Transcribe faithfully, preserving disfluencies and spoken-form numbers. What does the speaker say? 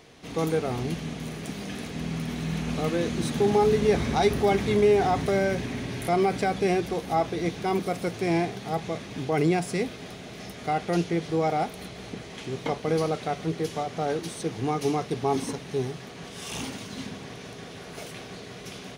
Tolerance. अब इसको मान लीजिए हाई क्वालिटी में आप करना चाहते हैं तो आप एक काम कर सकते हैं, आप बढ़िया से कार्टन टेप द्वारा, जो कपड़े वाला कार्टन टेप आता है उससे घुमा घुमा के बांध सकते हैं।